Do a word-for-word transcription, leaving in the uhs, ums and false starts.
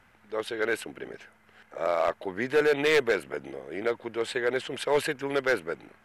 До сега не сум приметил. А ако виделе, не е безбедно. Инаку до сега не сум се осетил небезбедно.